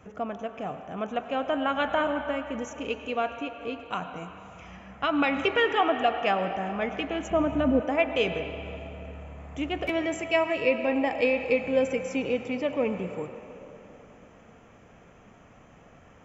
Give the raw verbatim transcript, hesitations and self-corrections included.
इसका मतलब क्या होता है? मतलब क्या होता है? लगातार होता है कि जिसकी एक के बाद की एक आते हैं। अब मल्टीपल का मतलब क्या होता है? मल्टीपल्स का मतलब होता है टेबल, ठीक है। तो टेबल जैसे क्या होगा? Eight Banda eight, eight to जा सिक्सटीन, एट थ्री जा ट्वेंटी फोर।